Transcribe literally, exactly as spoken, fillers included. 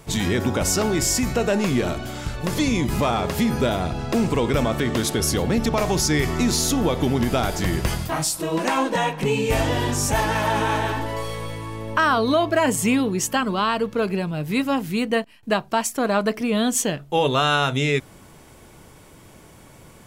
De Educação e Cidadania. Viva a Vida! Um programa feito especialmente para você e sua comunidade. Pastoral da Criança. Alô Brasil! Está no ar o programa Viva a Vida da Pastoral da Criança. Olá, amigo!